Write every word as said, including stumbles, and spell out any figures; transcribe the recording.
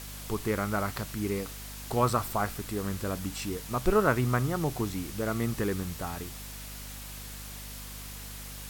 poter andare a capire cosa fa effettivamente la B C E, ma per ora rimaniamo così, veramente elementari.